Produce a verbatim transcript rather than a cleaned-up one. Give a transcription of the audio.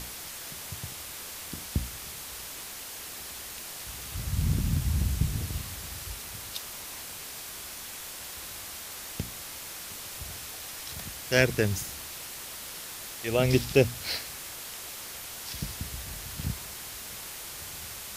Tertemiz. Yılan gitti.